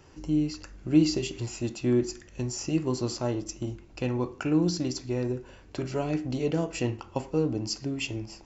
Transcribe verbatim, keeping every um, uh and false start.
Universities, research institutes and civil society can work closely together to drive the adoption of urban solutions.